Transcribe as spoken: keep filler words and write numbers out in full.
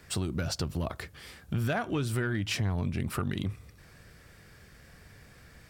absolute best of luck. That was very challenging for me.